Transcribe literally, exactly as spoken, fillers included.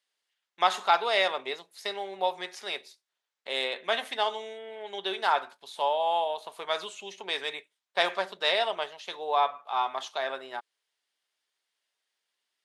machucado ela, mesmo sendo movimentos lentos. É, mas no final não, não deu em nada. Tipo, só, só foi mais um susto mesmo. Ele caiu perto dela, mas não chegou a, a machucar ela nem nada.